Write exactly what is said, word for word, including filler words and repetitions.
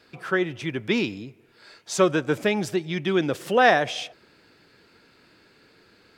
He created you to be, so that the things that you do in the flesh